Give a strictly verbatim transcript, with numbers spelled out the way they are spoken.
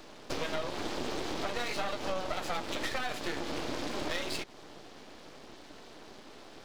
Renault. Maar deze had ik wel afhankelijk schuifdeur.